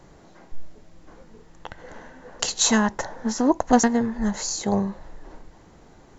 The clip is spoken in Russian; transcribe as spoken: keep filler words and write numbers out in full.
чат звук поставим на всю